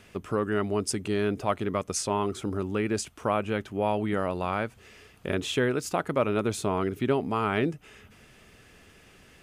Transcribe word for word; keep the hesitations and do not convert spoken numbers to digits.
the program once again, talking about the songs from her latest project, While We Are Alive. And Sherry, let's talk about another song. And if you don't mind,